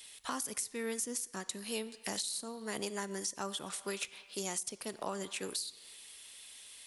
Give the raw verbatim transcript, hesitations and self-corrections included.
Past experiences are to him as so many lemons out of which he has taken all the juice.